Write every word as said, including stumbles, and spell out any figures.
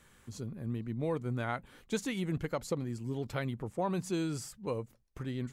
and maybe more than that, just to even pick up some of these little tiny performances of pretty interesting